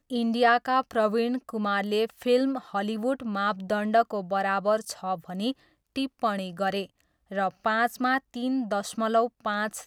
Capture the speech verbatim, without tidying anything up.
इन्डियाका प्रवीण कुमारले film Hollywood मापदण्डको बराबर छ भनी टिप्पणी गरे र पाँचमा तिन दशमलव पाँच